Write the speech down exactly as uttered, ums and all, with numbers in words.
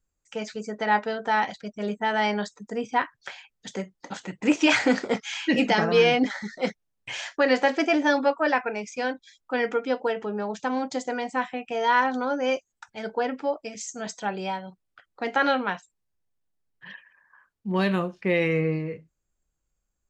que es fisioterapeuta especializada en obstetricia, obstetricia y también... Bueno, está especializado un poco en la conexión con el propio cuerpo y me gusta mucho este mensaje que das, ¿no? De el cuerpo es nuestro aliado. Cuéntanos más. Bueno, que